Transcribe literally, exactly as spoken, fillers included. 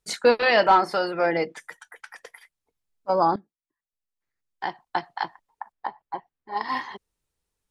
Çıkıyor ya dansöz böyle tık tık tık tık falan.